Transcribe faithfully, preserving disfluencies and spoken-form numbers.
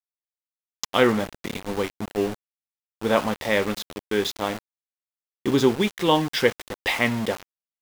I remember being away from home, without my parents for the first time. It was a week-long trip to Pendle,